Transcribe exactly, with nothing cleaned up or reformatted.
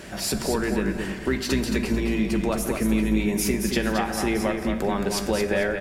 supported and reached into the community to bless the community and see the generosity of our people on display there.